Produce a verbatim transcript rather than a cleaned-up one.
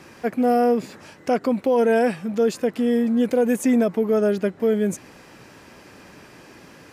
Tak na taką porę dość takie nietradycyjna pogoda, że tak powiem, więc